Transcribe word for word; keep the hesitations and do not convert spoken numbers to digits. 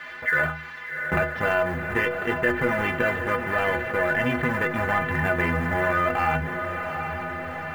But um, it, it definitely does work well for anything that you want to have a more uh,